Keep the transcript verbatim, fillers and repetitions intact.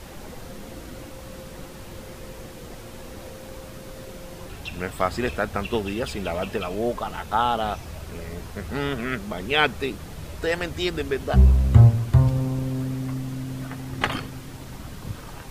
No es fácil estar tantos días sin lavarte la boca, la cara, eh, bañarte. Ustedes me entienden, ¿verdad?